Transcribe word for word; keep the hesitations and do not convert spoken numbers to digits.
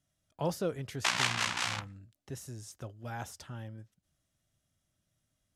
Also interesting, um, this is the last time